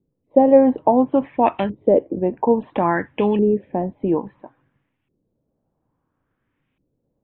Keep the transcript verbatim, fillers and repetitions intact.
Sellers also fought on set with co-star Tony Franciosa.